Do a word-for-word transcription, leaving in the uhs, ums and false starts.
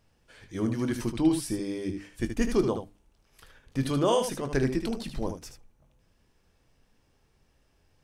Et au niveau des photos, c'est étonnant. Étonnant, c'est quand t'as les tétons qui pointent.